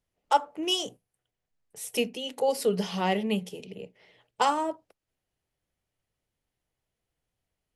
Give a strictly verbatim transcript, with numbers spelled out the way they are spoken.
अपनी स्थिति को सुधारने के लिए आप